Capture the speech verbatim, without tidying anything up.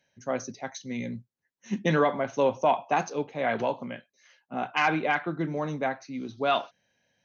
tries to text me and interrupt my flow of thought. That's okay. I welcome it. Uh, Abby Acker, good morning back to you as well.